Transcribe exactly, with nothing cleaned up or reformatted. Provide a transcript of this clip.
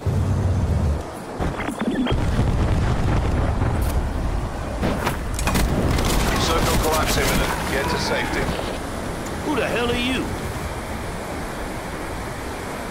Circle collapse imminent. Get to safety. Who the hell are you?